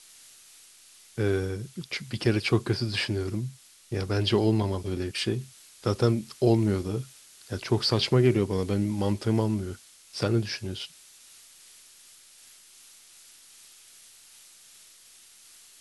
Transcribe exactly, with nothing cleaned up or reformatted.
Ee, ç- bir kere çok kötü düşünüyorum. Ya bence olmamalı böyle bir şey. Zaten olmuyor da. Ya çok saçma geliyor bana. Benim mantığım almıyor. Sen ne düşünüyorsun?